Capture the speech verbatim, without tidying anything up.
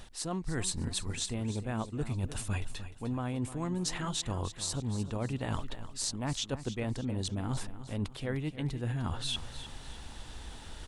Some persons were standing about looking at the fight when my informant's house dog suddenly darted out, snatched up the bantam in his mouth, and carried it into the house.